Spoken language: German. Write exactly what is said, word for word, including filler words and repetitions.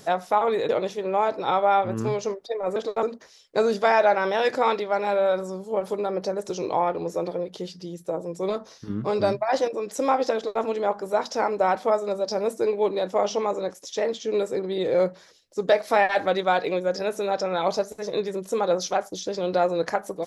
erfahren, auch nicht vielen Leuten, aber jetzt, wo wir schon beim Thema Deutschland sind, also ich war ja da in Amerika und die waren ja da so voll fundamentalistisch und oh, du musst Sonntag in die Kirche, dies, das und so, ne? Mhm. Und dann war ich in so einem Zimmer, habe ich da geschlafen, wo die mir auch gesagt haben, da hat vorher so eine Satanistin gewohnt, die hat vorher schon mal so ein Exchange-Student, das irgendwie äh, so backfired, weil die war halt irgendwie Satanistin und hat dann auch tatsächlich in diesem Zimmer, das ist schwarz gestrichen und da so eine Katze drauf